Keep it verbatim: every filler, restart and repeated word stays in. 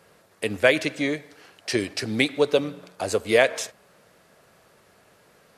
invited you to, to meet with them as of yet.